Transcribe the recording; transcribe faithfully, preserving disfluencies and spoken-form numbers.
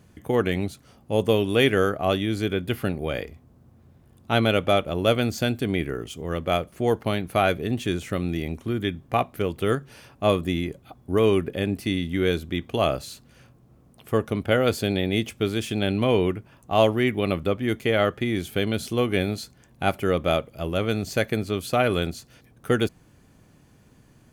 recordings, although later I'll use it a different way. I'm at about eleven centimeters, or about four point five inches from the included pop filter of the Rode N T U S B Plus. For comparison in each position and mode, I'll read one of W K R P's famous slogans after about eleven seconds of silence, courtesy